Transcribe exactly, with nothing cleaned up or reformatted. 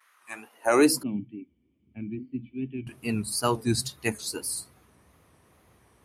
and Harris County and is situated in southeast Texas.